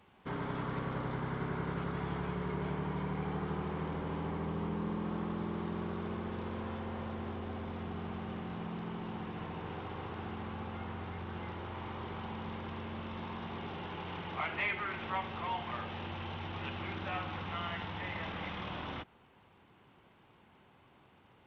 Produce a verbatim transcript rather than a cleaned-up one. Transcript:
Our neighbors from Comer for the two thousand nine J M E.